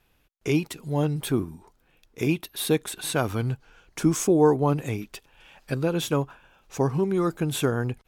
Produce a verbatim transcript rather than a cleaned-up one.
eight one two, eight six seven, two four one eight, and let us know for whom you are concerned